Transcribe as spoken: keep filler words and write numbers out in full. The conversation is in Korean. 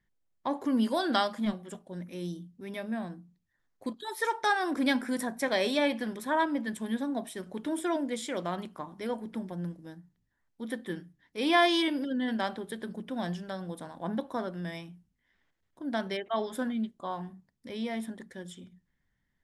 아, 그럼 이건 나 그냥 무조건 A. 왜냐면, 고통스럽다는 그냥 그 자체가 에이아이든 뭐 사람이든 전혀 상관없이 고통스러운 게 싫어. 나니까. 내가 고통받는 거면. 어쨌든, 에이아이면은 나한테 어쨌든 고통 안 준다는 거잖아. 완벽하다며. 그럼 난 내가 우선이니까 에이아이 선택해야지.